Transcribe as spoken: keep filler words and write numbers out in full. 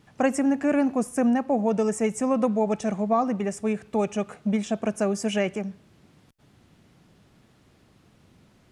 Працівники ринку з цим не погодилися і цілодобово чергували біля своїх точок. Більше про це у сюжеті.